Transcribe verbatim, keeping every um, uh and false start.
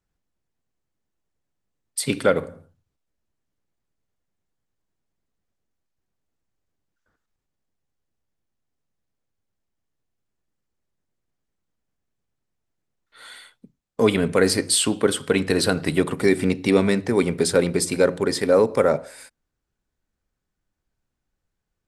Sí, claro. Oye, me parece súper, súper interesante. Yo creo que definitivamente voy a empezar a investigar por ese lado para